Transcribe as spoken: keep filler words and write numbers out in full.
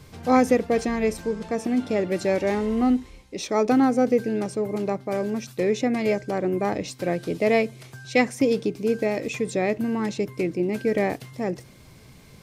O, Azərbaycan Respublikasının Kəlbəcər rayonunun işğaldan azad edilməsi uğrunda aparılmış döyüş əməliyyatlarında iştirak edərək şəxsi igidlik və şücaət nümayiş etdirdiyinə görə təltif